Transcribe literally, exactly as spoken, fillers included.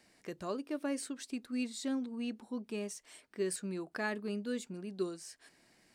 Católica vai substituir Jean-Louis Brugués, que assumiu o cargo em dois mil e doze.